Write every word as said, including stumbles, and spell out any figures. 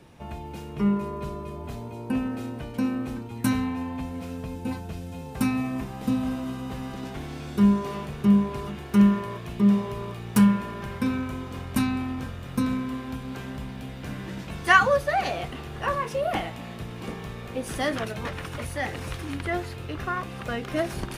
That was it. That's actually it. It says on the book. It says you just you can't focus.